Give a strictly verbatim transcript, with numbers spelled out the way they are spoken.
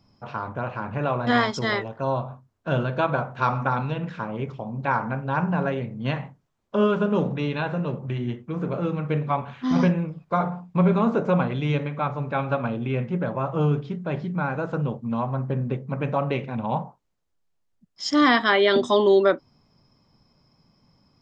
ฐานแต่ละฐานให้เรารายใช่งานตัวใช่แล้วก็เออแล้วก็แบบทำตามเงื่อนไขของด่านนั้นๆอะไรอย่างเงี้ยเออสนุกดีนะสนุกดีรู้สึกว่าเออมันเป็นความมันเป็นก็มันเป็นความรู้สึกสมัยเรียนเป็นความทรงจำสมัยเรียนที่แบบว่าเออคิดไปคิดมาก็สนุกเนาะมันเป็นเด็กมันเป็นตอนเด็กอะเนาะใช่ค่ะอย่างของหนูแบบ